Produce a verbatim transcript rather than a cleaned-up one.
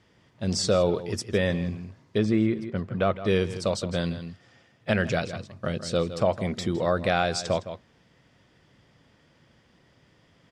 And so it's been busy, it's been productive, it's also been energizing, right? So talking to our guys, talk